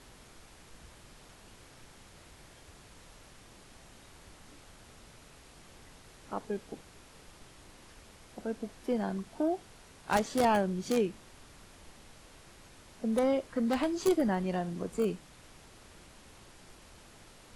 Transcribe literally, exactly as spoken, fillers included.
밥을 볶, 밥을 볶진 않고, 아시아 음식. 근데, 근데 한식은 아니라는 거지?